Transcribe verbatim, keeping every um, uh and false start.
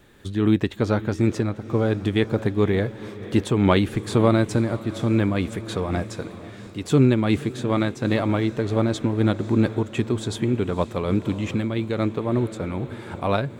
Rozdělují teďka zákazníci na takové dvě kategorie. Ti, co mají fixované ceny a ti, co nemají fixované ceny. Ti, co nemají fixované ceny a mají takzvané smlouvy na dobu neurčitou se svým dodavatelem, tudíž nemají garantovanou cenu, ale